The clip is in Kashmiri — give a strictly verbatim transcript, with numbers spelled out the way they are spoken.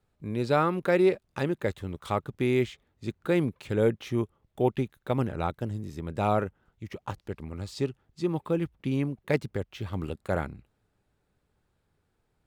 نظام کَرِ اَمہِ کَتھِ ہُنٛد خاکہ پیش زِ کٔمۍ کھلٲڑۍ چھِ کورٹٕک کٔمَن علاقَن ہٕنٛدۍ ذمہٕ دار، یہِ چھُ اَتھ پٮ۪ٹھ منحصر زِ مُخٲلف ٹیم کَتہِ پٮ۪ٹھ چھِ حملہٕ کران۔